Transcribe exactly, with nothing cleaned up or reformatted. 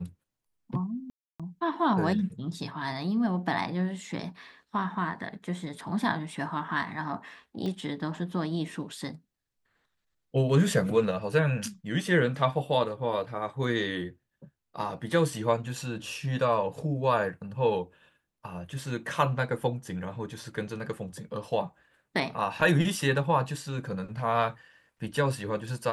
哦，画画我也对，挺喜欢的，因为我本来就是学画画的，就是从小就学画画，然后一直都是做艺术生。我我就想问了，好像有一些人他画画的话，他会啊比较喜欢就是去到户外，然后啊就是看那个风景，然后就是跟着那个风景而画。对。啊，还有一些的话就是可能他比较喜欢就是在